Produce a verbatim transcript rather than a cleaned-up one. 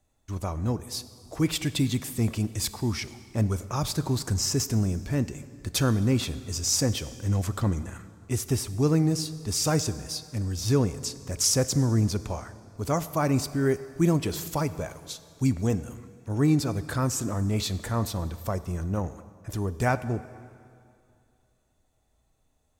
without notice. Quick strategic thinking is crucial, and with obstacles consistently impending, determination is essential in overcoming them. It's this willingness, decisiveness, and resilience that sets Marines apart. With our fighting spirit, we don't just fight battles, we win them. Marines are the constant our nation counts on to fight the unknown, and through adaptable